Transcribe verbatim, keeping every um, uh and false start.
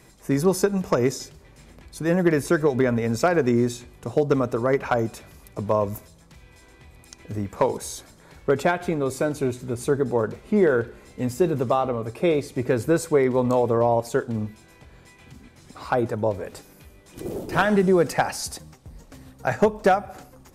So these will sit in place. So the integrated circuit will be on the inside of these to hold them at the right height above the posts. We're attaching those sensors to the circuit board here instead of the bottom of the case, because this way we'll know they're all a certain height above it. Time to do a test. I hooked up